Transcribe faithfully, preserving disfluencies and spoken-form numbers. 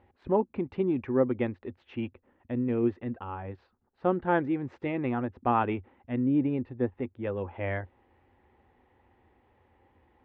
Smoke continued to rub against its cheek and nose and eyes, sometimes even standing on its body and kneading into the thick yellow hair.